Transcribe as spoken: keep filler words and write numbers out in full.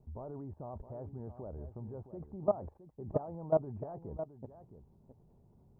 Buttery soft cashmere sweaters from just sixty bucks. Italian leather jackets.